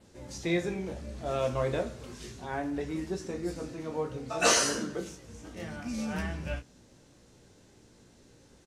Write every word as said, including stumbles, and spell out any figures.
Stays in uh, Noida, and he'll just tell you something about himself a little bit. Yeah, and. Uh